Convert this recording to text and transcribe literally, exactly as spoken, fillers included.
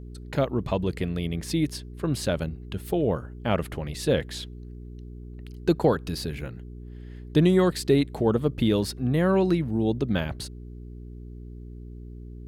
cut Republican-leaning seats from seven to four out of twenty-six. The court decision. The New York State Court of Appeals narrowly ruled the maps